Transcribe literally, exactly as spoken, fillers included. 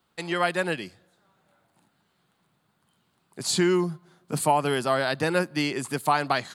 and your identity. It's who the Father is. Our identity is defined by